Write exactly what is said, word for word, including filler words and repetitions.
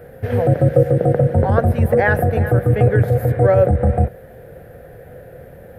Auntie's asking for fingers to scrub.